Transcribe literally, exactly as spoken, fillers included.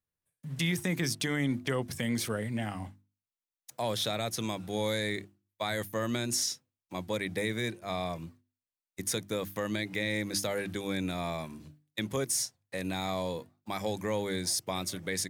do you think is doing dope things right now? Oh, shout out to my boy Fire Ferments, my buddy David. Um, he took the ferment game and started doing um, inputs, and now my whole grow is sponsored basically